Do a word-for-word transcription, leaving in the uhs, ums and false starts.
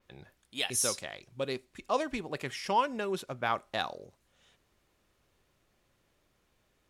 yes. it's okay. But if other people, like if Sean knows about Elle,